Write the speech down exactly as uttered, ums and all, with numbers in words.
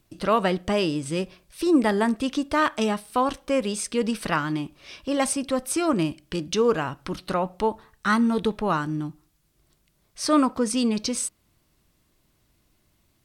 Trova il paese fin dall'antichità è a forte rischio di frane e la situazione peggiora purtroppo anno dopo anno. Sono così necessari